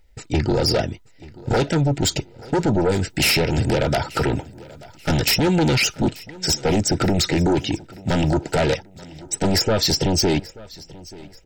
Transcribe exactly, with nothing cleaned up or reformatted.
и глазами. В этом выпуске мы побываем в пещерных городах Крыма. А начнем мы наш путь со столицы крымской готии – Мангуб-Кале. Станислав Сестринцевич